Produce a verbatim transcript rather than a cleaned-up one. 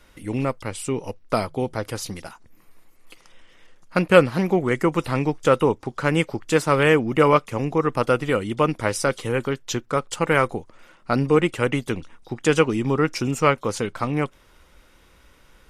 용납할 수 없다고 밝혔습니다. 한편 한국 외교부 당국자도 북한이 국제사회의 우려와 경고를 받아들여 이번 발사 계획을 즉각 철회하고 안보리 결의 등 국제적 의무를 준수할 것을 강력